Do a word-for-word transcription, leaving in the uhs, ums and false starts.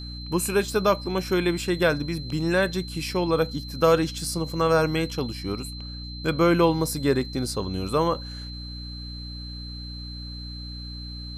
Bu süreçte de aklıma şöyle bir şey geldi. Biz binlerce kişi olarak iktidarı işçi sınıfına vermeye çalışıyoruz ve böyle olması gerektiğini savunuyoruz ama